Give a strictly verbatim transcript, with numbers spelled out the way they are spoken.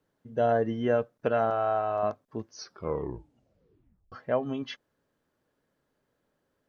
daria pra. Putz, cara. Realmente